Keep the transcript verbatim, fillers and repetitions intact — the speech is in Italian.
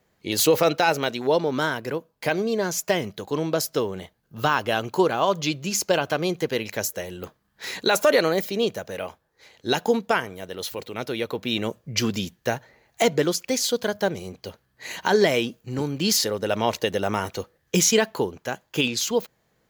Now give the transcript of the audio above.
Il suo fantasma di uomo magro cammina a stento con un bastone, vaga ancora oggi disperatamente per il castello. La storia non è finita però. La compagna dello sfortunato Jacopino, Giuditta, ebbe lo stesso trattamento. A lei non dissero della morte dell'amato e si racconta che il suo